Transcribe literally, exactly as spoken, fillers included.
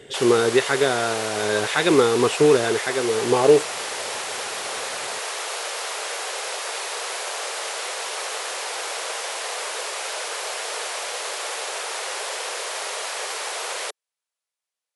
ما دي حاجة حاجة مشهورة يعني، حاجة معروفة.